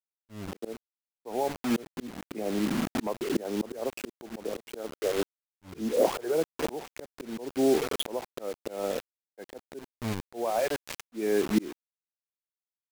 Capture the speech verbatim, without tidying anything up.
فهو يعني ما يعني ما بيعرفش يطلب، ما بيعرفش يعني. خلي بالك روح كابتن برضه صلاح ككابتن، هو عارف